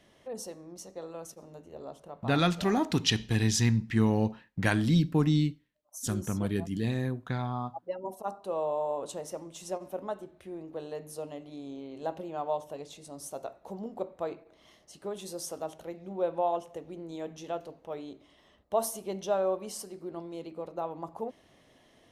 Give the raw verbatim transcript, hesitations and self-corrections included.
Poi se- mi sa che allora siamo andati dall'altra parte. Dall'altro lato c'è per esempio Gallipoli, Sì, Santa sì, Maria di Leuca. abbiamo fatto, cioè siamo- ci siamo fermati più in quelle zone lì la prima volta che ci sono stata. Comunque poi, siccome ci sono stata altre due volte, quindi ho girato poi posti che già avevo visto di cui non mi ricordavo, ma comunque